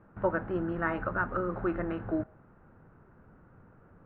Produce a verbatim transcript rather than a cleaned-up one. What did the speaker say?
ปกติมีอะไรก็แบบเออคุยกันในกลุ่ม